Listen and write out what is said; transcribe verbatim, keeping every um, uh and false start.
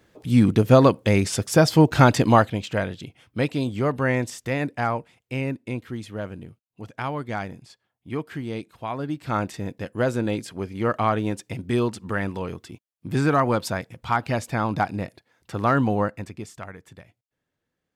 you develop a successful content marketing strategy, making your brand stand out and increase revenue. With our guidance, you'll create quality content that resonates with your audience and builds brand loyalty. Visit our website at podcast town dot net to learn more and to get started today.